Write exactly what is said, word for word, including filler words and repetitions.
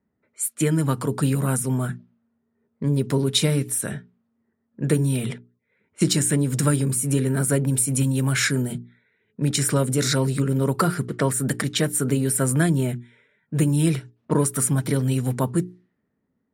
стены вокруг ее разума. Не получается. Даниэль. Сейчас они вдвоем сидели на заднем сиденье машины. Мечислав держал Юлю на руках и пытался докричаться до ее сознания. Даниэль просто смотрел на его попытки.